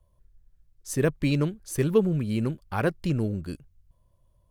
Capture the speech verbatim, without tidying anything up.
சிறப்பீனும் செல்வமும் ஈனும் அறத்தி னூங்கு